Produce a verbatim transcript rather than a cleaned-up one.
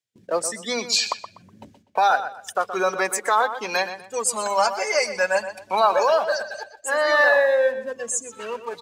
É o seguinte, pai, você tá cuidando bem desse carro aqui, né? Pô, só não lavei ainda, né? Não lavou? É, já desci não, pode